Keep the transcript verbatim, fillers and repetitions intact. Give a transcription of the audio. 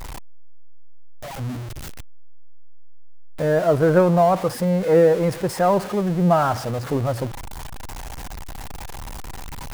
É, às vezes eu noto, assim, é, em especial os clubes de massa, nas clubes mais